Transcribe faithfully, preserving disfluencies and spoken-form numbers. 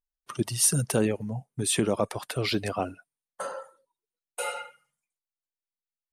Applaudissent intérieurement Monsieur le rapporteur général.